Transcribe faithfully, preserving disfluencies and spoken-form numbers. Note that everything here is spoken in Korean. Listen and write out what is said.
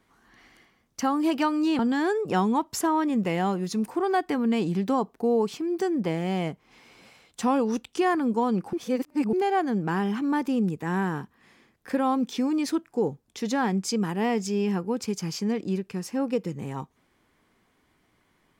정혜경님, 저는 영업사원인데요. 요즘 코로나 때문에 일도 없고 힘든데 절 웃게 하는 건 힘내라는 말 한마디입니다. 그럼 기운이 솟고 주저앉지 말아야지 하고 제 자신을 일으켜 세우게 되네요.